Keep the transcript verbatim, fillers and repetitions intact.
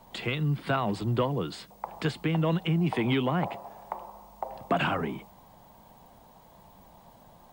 ten thousand dollars to spend on anything you like. But hurry.